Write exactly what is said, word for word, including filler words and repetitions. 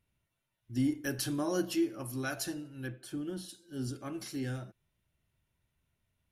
The etymology of Latin Neptunus is unclear.